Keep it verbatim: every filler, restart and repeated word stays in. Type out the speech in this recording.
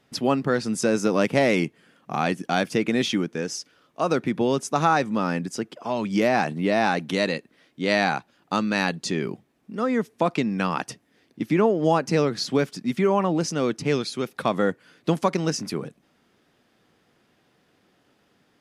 one person says that, like, hey, I, I've taken issue with this. Other people, it's the hive mind. It's like, oh, yeah, yeah, I get it. Yeah, I'm mad, too. No, you're fucking not. If you don't want Taylor Swift, if you don't want to listen to a Taylor Swift cover, don't fucking listen to it.